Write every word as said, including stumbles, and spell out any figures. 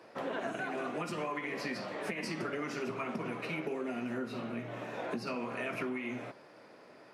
You know, once in a while we get these fancy producers that want to put a keyboard on there or something. And so after we